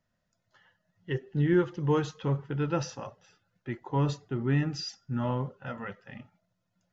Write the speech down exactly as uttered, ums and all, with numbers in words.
It knew of the boy's talk with the desert, because the winds know everything.